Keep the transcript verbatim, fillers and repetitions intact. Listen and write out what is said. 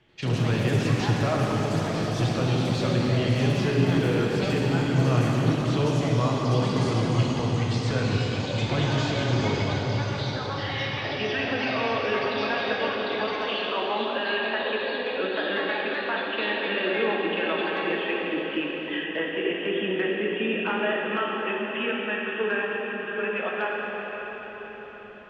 Książę Najwięcej Przetargu zostanie wpisanych mniej więcej w kwietniu i maju, co ma mocno podbić ceny. Pani też się wywoła. Jeżeli chodzi o gospodarkę wolnościową, takie, takie wsparcie było udzielone w pierwszej edycji tych inwestycji, ale mam firmy, które, z którymi od lat